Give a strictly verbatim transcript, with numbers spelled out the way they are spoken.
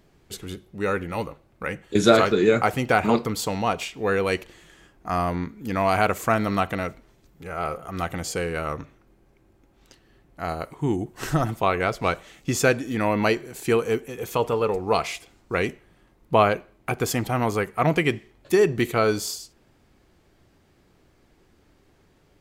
because we already know them, right? Exactly. So I, yeah. I think that helped them so much. Where like, um, you know, I had a friend. I'm not gonna, uh, I'm not gonna say um, uh, who on the podcast, but he said, you know, it might feel it, it felt a little rushed, right? But at the same time, I was like, I don't think it did, because